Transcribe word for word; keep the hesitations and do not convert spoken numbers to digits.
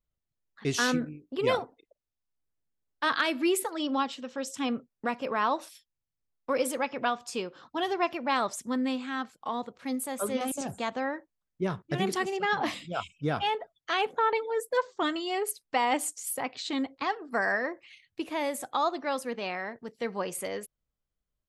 Is um, she? You yeah. know, uh, I recently watched for the first time Wreck-It Ralph. Or is it Wreck-It Ralph two? One of the Wreck-It Ralphs, when they have all the princesses oh, yeah, yeah. together. Yeah. You know what I'm talking about? Like, yeah. Yeah. And I thought it was the funniest, best section ever because all the girls were there with their voices.